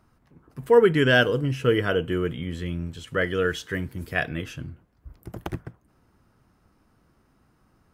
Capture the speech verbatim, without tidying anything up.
Before we do that, let me show you how to do it using just regular string concatenation.